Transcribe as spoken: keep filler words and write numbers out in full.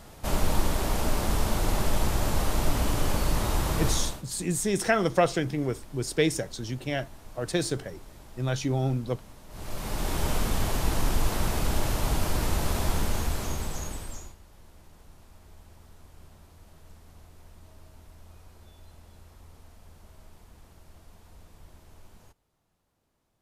It's, it's it's kind of the frustrating thing with with SpaceX is you can't participate unless you own the.